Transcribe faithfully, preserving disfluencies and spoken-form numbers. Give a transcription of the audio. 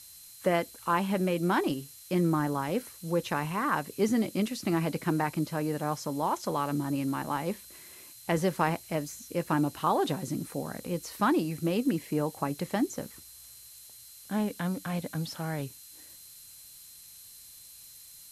that I had made money in my life, which I have. Isn't it interesting? I had to come back and tell you that I also lost a lot of money in my life, as if I, as if I'm apologizing for it. It's funny. You've made me feel quite defensive. I, I'm, I, I'm sorry.